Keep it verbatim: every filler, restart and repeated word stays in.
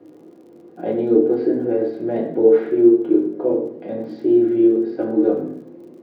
I knew A Person Who has Met Both Phey Yew Kok and Se Ve Shanmugam